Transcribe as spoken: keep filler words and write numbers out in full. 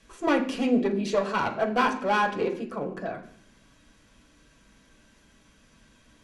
My kingdom he shall have, and that gladly if he conquer.